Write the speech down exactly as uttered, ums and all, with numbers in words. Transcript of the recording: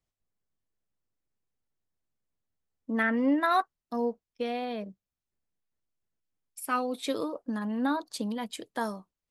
Nắn nót. Ok. Sau chữ nắn nót chính là chữ tờ.